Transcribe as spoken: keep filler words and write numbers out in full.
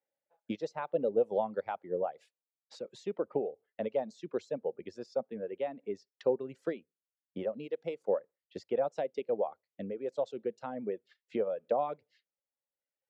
you just happen to live a longer, happier life. So super cool. And again, super simple, because this is something that, again, is totally free. You don't need to pay for it. Just get outside, take a walk. And maybe it's also a good time with, if you have a dog,